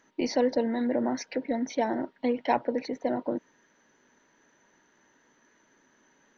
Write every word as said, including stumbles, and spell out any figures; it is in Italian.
Di solito il membro maschio più anziano è il capo del sistema consigliare.